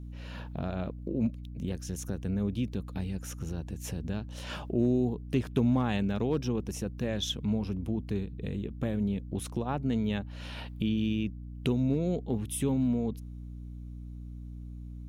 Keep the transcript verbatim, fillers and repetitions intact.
у, як це сказати, не у діток, а як сказати це, да? У тих, хто має народжуватися, теж можуть бути певні ускладнення, і тому в цьому